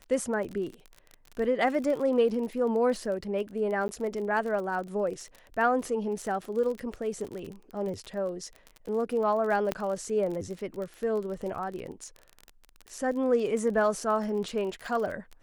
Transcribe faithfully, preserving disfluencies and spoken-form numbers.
This might be, but it evidently made him feel more so to make the announcement in rather a loud voice, balancing himself a little complacently on his toes, and looking all around the Colosseum as if it were filled with an audience. Suddenly Isabel saw him change color,